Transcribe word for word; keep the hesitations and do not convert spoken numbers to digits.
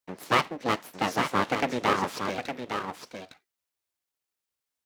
zweiten Platz der sofortige Wiederaufstieg.